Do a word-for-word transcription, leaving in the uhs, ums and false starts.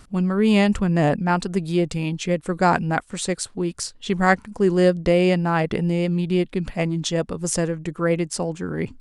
When Marie Antoinette mounted the guillotine, she had forgotten that for six weeks she practically lived day and night in the immediate companionship of a set of degraded soldiery.